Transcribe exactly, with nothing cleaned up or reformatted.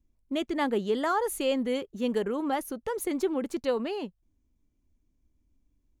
நேத்து நாங்க எல்லாரும் சேர்ந்து எங்க ரூம சுத்தம் செஞ்சு முடிச்சுட்டோமே.